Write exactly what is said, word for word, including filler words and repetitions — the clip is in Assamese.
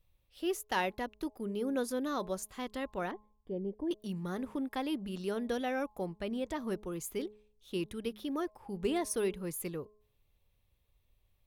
সেই ষ্টাৰ্টআপটো কোনেও নজনা অৱস্থা এটাৰ পৰা কেনেকৈ ইমান সোনকালেই বিলিয়ন ডলাৰৰ কোম্পানী এটা হৈ পৰিছিল সেইটো দেখি মই খুবেই আচৰিত হৈছিলোঁ।